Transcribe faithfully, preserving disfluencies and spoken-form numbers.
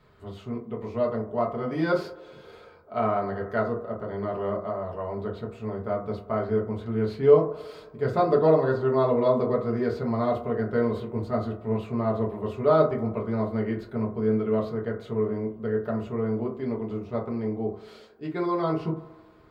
depressionat en quatre dies, en aquest cas atenent a raons d'excepcionalitat d'espais i de conciliació, i que estan d'acord amb aquesta jornada laboral de quatre dies setmanals perquè entenen les circumstàncies personals del professorat i compartint els neguits que no podien derivar-se d'aquest canvi sobrevingut i no consensuat amb ningú, i que no donaran suport